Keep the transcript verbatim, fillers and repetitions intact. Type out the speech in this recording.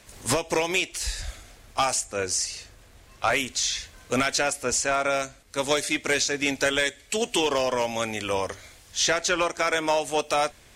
Vă promit astăzi, aici, în această seară, că voi fi președintele tuturor românilor și a celor care m-au votat